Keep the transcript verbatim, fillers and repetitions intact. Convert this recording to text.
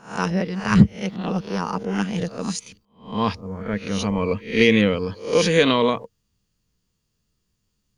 hyödyntää teknologiaa apuna ehdottomasti. Mahtavaa, kaikki on samoilla linjoilla. Tosi hienoa olla